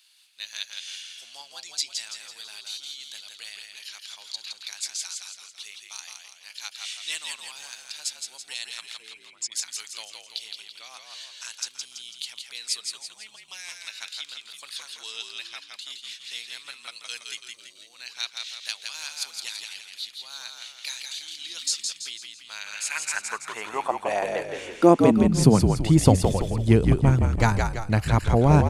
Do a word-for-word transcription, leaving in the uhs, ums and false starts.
นะฮะผมมองว่าจริงๆแล้วเนี่ยเวลาที่แต่ละแบรนด์นะครับเขาจะทำการสื่อสารผ่านบทเพลงไปนะครับแน่นอนว่าถ้าสมมติว่าแบรนด์ทำคำสื่อสารโดยตรงโอเคมันก็อาจจะมีแคมเปญส่วนน้อยมากๆนะครับที่มันค่อนข้างเวิร์กนะครับที่เพลงนั้นมันบังเอิญติดหูนะครับแต่ว่าส่วนใหญ่ผมคิดว่าการที่เลือกศิลปินมาสร้างสรรค์บทเพลงร่วมกับแบรนด์เนี่ยก็เป็นส่วนที่ส่งผลเยอะมากๆเหมือนกันนะครับเพราะว่า